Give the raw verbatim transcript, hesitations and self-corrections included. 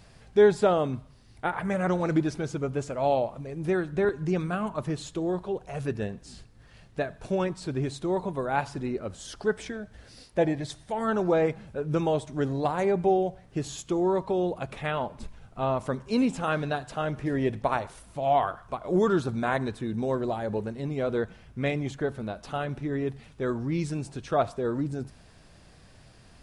There's, um, I mean, I don't want to be dismissive of this at all. I mean, there, there, the amount of historical evidence that points to the historical veracity of Scripture, that it is far and away the most reliable historical account uh, from any time in that time period by far, by orders of magnitude more reliable than any other manuscript from that time period. There are reasons to trust. There are reasons